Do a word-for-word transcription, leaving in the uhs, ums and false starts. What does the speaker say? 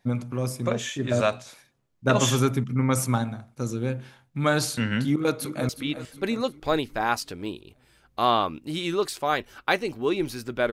muito próximo Pois, e dá, exato. dá para Eles. fazer tipo numa semana, estás a ver? Mas Mm-hmm. Kyoto and Speed, but he looked plenty fast to me. Um, he, he looks fine. I think Williams is the better